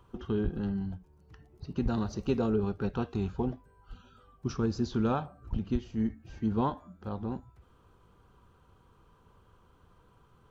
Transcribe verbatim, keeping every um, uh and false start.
Votre, euh, ce qui est dans, ce qui est dans le répertoire téléphone. Vous choisissez cela, vous cliquez sur suivant, pardon.